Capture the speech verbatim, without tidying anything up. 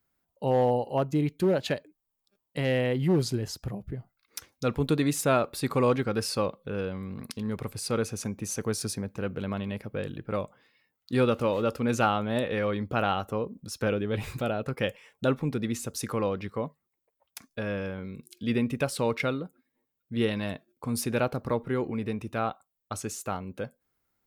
o, o addirittura, cioè, è useless proprio. Dal punto di vista psicologico, adesso ehm, il mio professore, se sentisse questo, si metterebbe le mani nei capelli, però io ho dato, ho dato un esame e ho imparato, spero di aver imparato, che dal punto di vista psicologico ehm, l'identità social viene considerata proprio un'identità a sé stante,